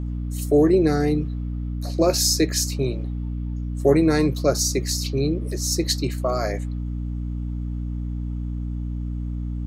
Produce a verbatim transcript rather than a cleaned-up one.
forty-nine plus sixteen. forty-nine plus sixteen is sixty-five.